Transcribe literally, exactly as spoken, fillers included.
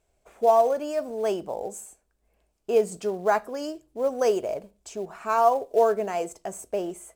quality of labels is directly related to how organized a space